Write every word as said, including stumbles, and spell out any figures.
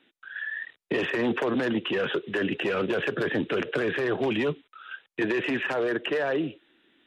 Ese informe del liquidador, del liquidador ya se presentó el trece de julio, es decir, saber qué hay